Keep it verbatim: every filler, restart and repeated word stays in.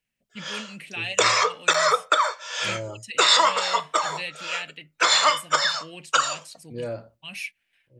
Die bunten Kleider und die Ja. rote Erde, also der die Erde, die Erde ist ja richtig rot dort, so richtig Ja. orange.